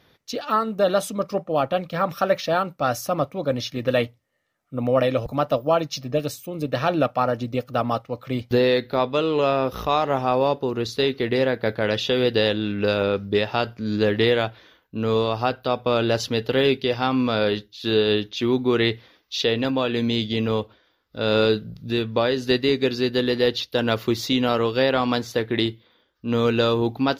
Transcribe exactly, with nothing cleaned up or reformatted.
چې ان د لسو مترو په واټن کې هم خلک شیان په سمه توګه نشي لیدلی. نوموړی له حکومته غواړي چې د دغه ستونزې د حل لپاره جدي اقدامات وکړي. د کابل ښار هوا په وروستیو کې ډېره ککړه شوې ده، بې حد له ډېره، نو حتی په لس متریو کې هم چې وګورې شی نه معلومیږي. نو د باعث د دې ګرځېدلې ده چې تنفسي ناروغۍ رامنځته کړي. نو له حکومت